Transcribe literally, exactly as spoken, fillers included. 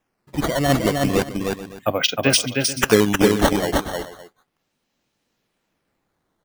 nicht an anderen wirken. Aber stattdessen stellen wir